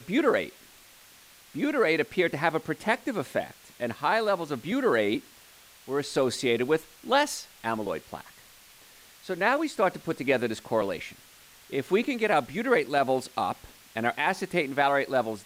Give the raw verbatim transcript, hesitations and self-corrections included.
butyrate. Butyrate appeared to have a protective effect, and high levels of butyrate were associated with less amyloid plaque. So now we start to put together this correlation. If we can get our butyrate levels up and our acetate and valerate levels